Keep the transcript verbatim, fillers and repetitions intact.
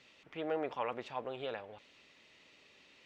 พี่ไม่มีความรับผิดชอบเรื่องเหี้ยอะไรวะ